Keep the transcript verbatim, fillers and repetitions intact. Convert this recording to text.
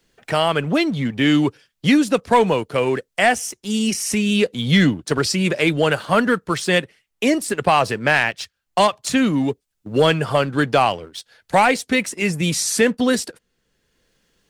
com. And when you do, use the promo code S E C U to receive a one hundred percent instant deposit match up to one hundred dollars. PrizePicks is the simplest